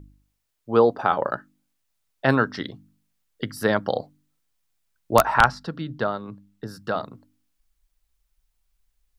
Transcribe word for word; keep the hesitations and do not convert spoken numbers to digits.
willpower, energy. Example: what has to be done is done.